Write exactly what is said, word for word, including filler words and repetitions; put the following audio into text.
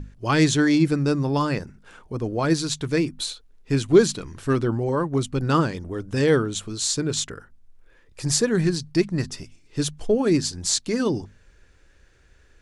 wiser even than the lion, or the wisest of apes. His wisdom, furthermore, was benign where theirs was sinister. Consider his dignity, his poise and skill.